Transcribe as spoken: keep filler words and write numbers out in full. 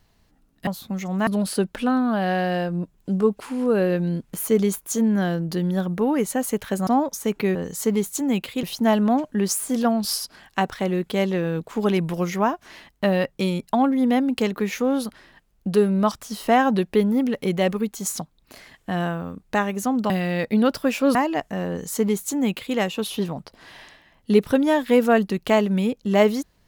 Dans son journal, dont se plaint euh, beaucoup euh, Célestine de Mirbeau, et ça c'est très important, c'est que Célestine écrit finalement le silence après lequel euh, courent les bourgeois euh, est en lui-même quelque chose de mortifère, de pénible et d'abrutissant. Euh, par exemple, dans euh, une autre chose, euh, Célestine écrit la chose suivante. Les premières révoltes calmées, la vie